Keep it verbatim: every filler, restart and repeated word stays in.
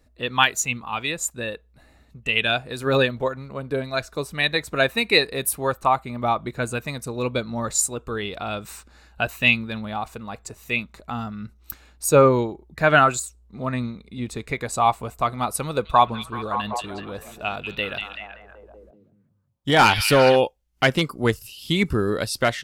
it might seem obvious that data is really important when doing lexical semantics, but I think it, it's worth talking about because I think it's a little bit more slippery of a thing than we often like to think. Um, so, Kevin, I was just wanting you to kick us off with talking about some of the problems we run into with uh, the data. Yeah, so I think with Hebrew especially,